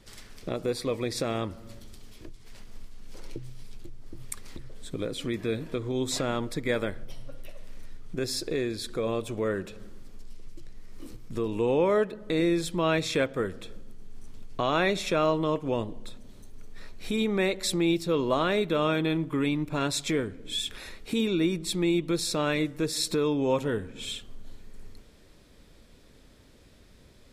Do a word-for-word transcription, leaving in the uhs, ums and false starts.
at this lovely psalm. So let's read the, the whole psalm together. This is God's word. The Lord is my shepherd. I shall not want. He makes me to lie down in green pastures. He leads me beside the still waters.